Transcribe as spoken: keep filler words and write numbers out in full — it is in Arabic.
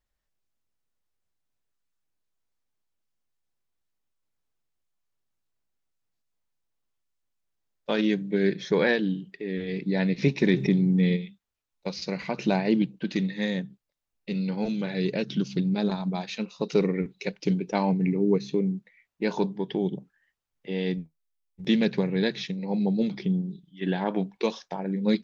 طيب سؤال، آه، يعني فكرة إن تصريحات لاعيبة توتنهام إن هم هيقاتلوا في الملعب عشان خاطر الكابتن بتاعهم اللي هو سون ياخد بطولة. آه، دي ما توريلكش إن هم ممكن يلعبوا بضغط على اليونايتد؟